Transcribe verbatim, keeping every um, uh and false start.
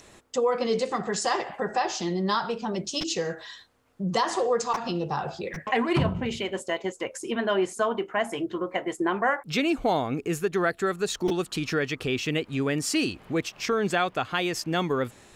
to work in a different profession and not become a teacher. That's what we're talking about here. I really appreciate the statistics, even though it's so depressing to look at this number. Ginny Huang is the director of the School of Teacher Education at U N C, which churns out the highest number of